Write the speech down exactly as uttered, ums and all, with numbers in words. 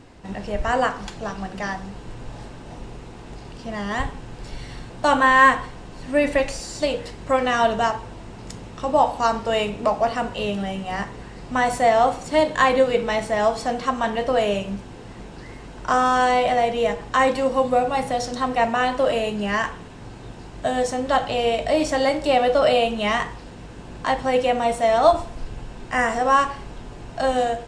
โอเคป้าหลักหลักเหมือนกันโอเคนะต่อมา reflexive pronoun หรือแบบเขาบอกความตัวเองบอกว่าทำเองอะไรอย่างเงี้ย myself เช่น I do it myself ฉันทำมันด้วยตัวเอง I อะไรดีอะ I do homework myself ฉันทำการบ้านด้วยตัวเองเงี้ยเออฉัน .a เอ้ยฉันเล่นเกมด้วยตัวเองเงี้ย I play game myself อ่ะใช่ป่ะเออ